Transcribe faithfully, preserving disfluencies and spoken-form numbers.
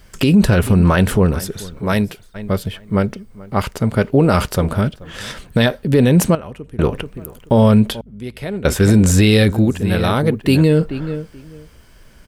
Gegenteil von Mindfulness ist. Mind, weiß nicht, Mind, Achtsamkeit, Unachtsamkeit. Naja, wir nennen es mal Autopilot. Und wir kennen das. Wir sind sehr gut in der Lage, Dinge